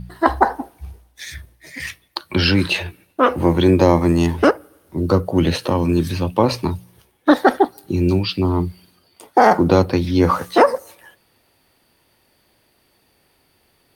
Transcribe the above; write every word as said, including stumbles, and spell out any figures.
жить во Вриндаване, в Гокуле стало небезопасно, и нужно куда-то ехать.